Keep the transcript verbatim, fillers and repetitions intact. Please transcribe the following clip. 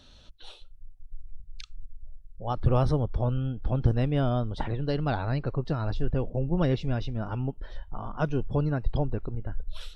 와 들어와서 뭐 돈 돈 더 내면 뭐 잘해준다 이런 말 안 하니까 걱정 안 하셔도 되고 공부만 열심히 하시면 안, 어, 아주 본인한테 도움 될 겁니다.